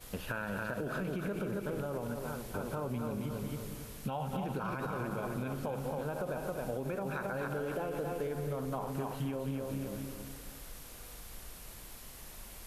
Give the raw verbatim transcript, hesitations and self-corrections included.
ใช่ใช่โอ้ใครคิดก็ตื่นเต้นแล้วลองนะถ้าเรามีเงินนี้น้องยี่สิบล้านแบบเงินสดแล้วก็แบบโอ้ไม่ต้องหักอะไรเลยได้เต็มเต็มนอนหนอกเพียว